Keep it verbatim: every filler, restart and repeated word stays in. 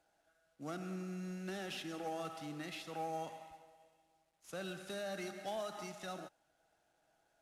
وَالنَّاشِرَاتِ نَشْرًا فَالْفَارِقَاتِ فَرْقًا